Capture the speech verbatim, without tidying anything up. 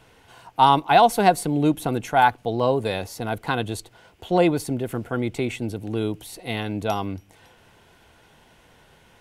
Um, I also have some loops on the track below this, and I've kind of just played with some different permutations of loops, and um,